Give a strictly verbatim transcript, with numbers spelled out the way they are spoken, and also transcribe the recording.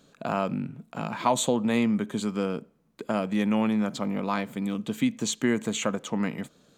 um, a household name because of the uh, the anointing that's on your life, and you'll defeat the spirit that's trying to torment your